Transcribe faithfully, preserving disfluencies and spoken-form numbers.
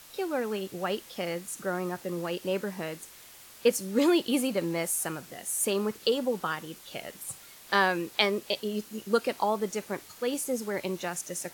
particularly white kids growing up in white neighborhoods, it's really easy to miss some of this. Same with able-bodied kids. Um, and it, you look at all the different places where injustice